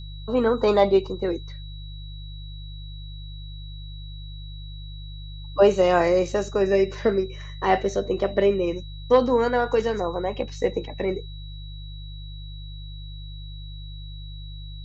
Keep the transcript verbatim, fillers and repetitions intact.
Não tem na de oitenta e oito. Pois é, ó, essas coisas aí pra mim. Aí a pessoa tem que aprender. Todo ano é uma coisa nova, né? Que você tem que aprender.